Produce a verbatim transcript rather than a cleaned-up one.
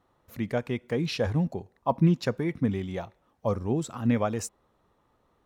Africa के कई शहरों को अपनी चपेट में ले लिया और रोज आने वाले